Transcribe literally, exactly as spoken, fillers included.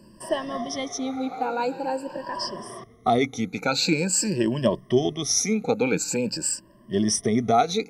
Esse é o meu objetivo, ir para lá e trazer para Caxias. A equipe caxiense reúne ao todo cinco adolescentes. Eles têm idade